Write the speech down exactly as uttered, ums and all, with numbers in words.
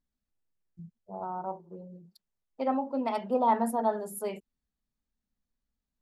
يا ربي، كده ممكن نأجلها مثلا للصيف.